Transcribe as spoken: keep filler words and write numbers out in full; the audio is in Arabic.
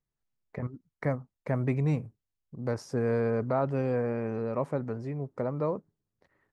كان كان كان بجنيه. بس آه، بعد آه، رفع البنزين والكلام دوت